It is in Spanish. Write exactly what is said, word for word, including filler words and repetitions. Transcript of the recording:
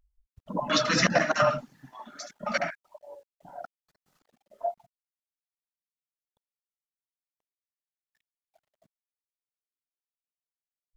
Una especialidad.